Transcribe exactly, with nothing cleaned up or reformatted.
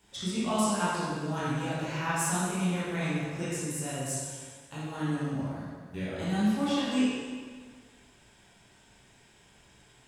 Because you also have to want it. You have to have something in your brain that clicks and says, I want to know more. Yeah. And unfortunately,